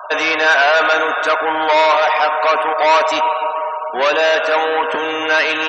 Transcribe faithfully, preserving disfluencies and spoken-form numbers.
الذين آمنوا اتقوا الله حق تقاته ولا تموتن إلا